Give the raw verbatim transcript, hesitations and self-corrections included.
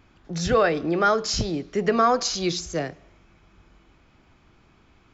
джой не молчи ты домолчишься